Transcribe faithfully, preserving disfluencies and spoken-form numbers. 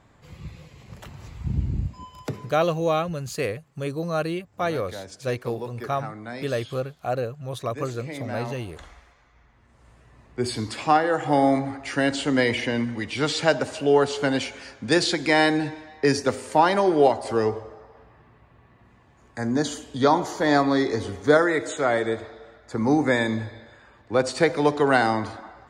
गालह'आ मोनसे मैगंआरि पायस जायखौ ओंखाम, बिलाइफोर आरो मस्लाफोरजों संनाय जायो। This entire home transformation, we just had the floors finished. This again is the final walkthrough. And this young family is very excited to move in. Let's take a look around.